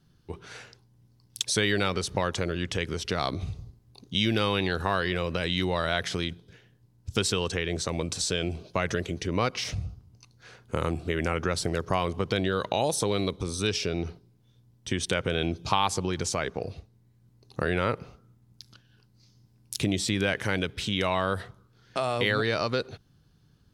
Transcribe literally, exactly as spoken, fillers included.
Say you're now this bartender, you take this job. You know in your heart, you know, that you are actually facilitating someone to sin by drinking too much, um, maybe not addressing their problems, but then you're also in the position to step in and possibly disciple. Are you not? Can you see that kind of P R uh, area of it?